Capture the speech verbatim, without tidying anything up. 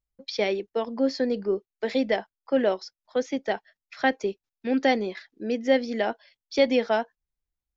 Piaille, Borgo Sonego, Breda, Colors, Crosetta, Frate, Montaner, Mezzavilla, Piadera,